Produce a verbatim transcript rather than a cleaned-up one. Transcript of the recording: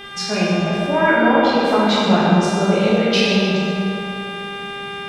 Screen. The four multi-function buttons will be interchanged